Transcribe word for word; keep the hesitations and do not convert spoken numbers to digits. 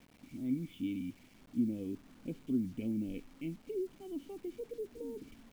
Man, you shitty. You know, that's three donuts. And two motherfuckers, look at this look.